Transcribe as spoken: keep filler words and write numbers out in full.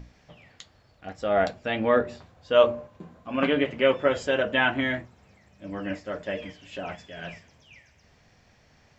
That's all right. Thing works. So I'm going to go get the GoPro set up down here, and we're going to start taking some shots, guys.